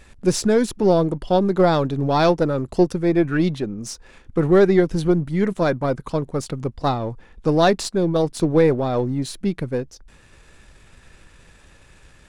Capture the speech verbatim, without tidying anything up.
The snows belong upon the ground in wild and uncultivated regions, but where the earth has been beautified by the conquest of the plough, the light snow melts away while you speak of it.